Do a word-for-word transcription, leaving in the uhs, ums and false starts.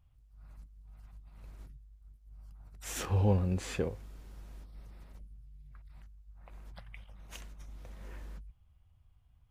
そうなんですよ。